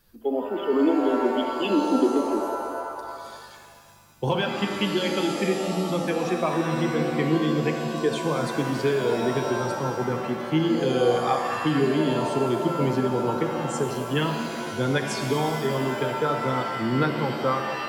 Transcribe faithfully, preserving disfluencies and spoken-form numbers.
Information sur le nombre de victimes ou de blessés. Robert Pietri, directeur de Télé six News, interrogé par Olivier Benkemoun, et une rectification à ce que disait euh, il y a quelques instants Robert Pietri. Euh, a priori, et selon les tout premiers éléments de l'enquête, il s'agit bien d'un accident et en aucun cas d'un attentat.